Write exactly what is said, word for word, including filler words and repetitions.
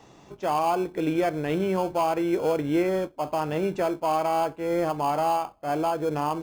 चाल क्लियर नहीं हो पा रही और ये पता नहीं चल पा रहा कि हमारा पहला जो नाम